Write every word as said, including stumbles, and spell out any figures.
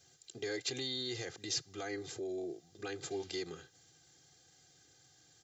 they actually have this blindfold blindfold game ah